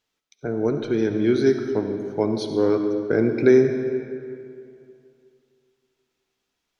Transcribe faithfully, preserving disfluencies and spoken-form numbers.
I want to hear music from Fonzworth Bentley.